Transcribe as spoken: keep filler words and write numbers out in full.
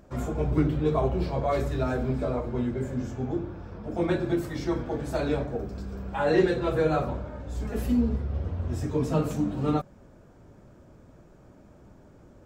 Il faut qu'on brûle toutes les cartouches, on ne va pas rester là et vous la voie le feu jusqu'au bout. Pour qu'on mette un peu de fraîcheur pour qu'on puisse aller encore. Aller maintenant vers l'avant. C'est fini. Et c'est comme ça le foot.